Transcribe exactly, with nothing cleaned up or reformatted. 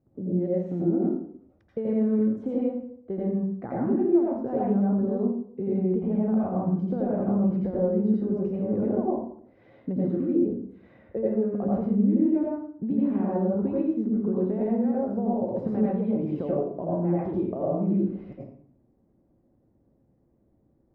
Yes. Mm. Øhm, til den gamle lytter, så er I nok med. Øh, det handler om historien om de stadig i Zoologisk Have i Aalborg med Sofie. Øhm, og til den nye lytter, vi har lavet quiz, som du går tilbage og høre, hvor, som er virkelig sjov og mærkelig og vild.